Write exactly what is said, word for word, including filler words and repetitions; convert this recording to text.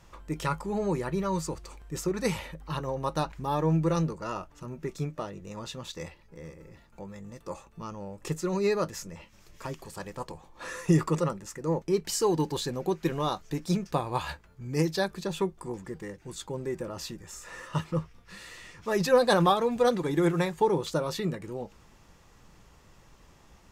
で、脚本をやり直そうと。で、それで、あの、また、マーロン・ブランドがサムペ・キンパーに電話しまして、えー、ごめんねと。まあ、あの、結論を言えばですね、解雇されたということなんですけど、エピソードとして残ってるのは、ペ・キンパーはめちゃくちゃショックを受けて落ち込んでいたらしいです。あの、まあ一応なんかマーロン・ブランドがいろいろね、フォローしたらしいんだけど、